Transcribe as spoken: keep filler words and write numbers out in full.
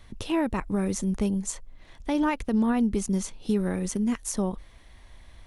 care about Rose and things. They like the mind business heroes and that sort.